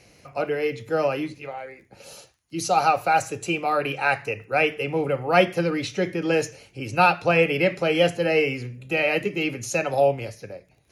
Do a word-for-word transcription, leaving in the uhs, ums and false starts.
underage girl. I used, you know, I mean, you saw how fast the team already acted, right? They moved him right to the restricted list. He's not playing. He didn't play yesterday. He's. I think they even sent him home yesterday.